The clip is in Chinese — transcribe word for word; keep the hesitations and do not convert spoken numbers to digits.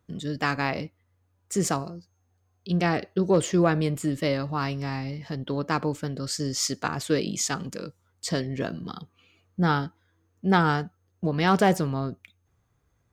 嗯，就是大概至少应该如果去外面自费的话，应该很多大部分都是十八岁以上的成人嘛。那那我们要再怎么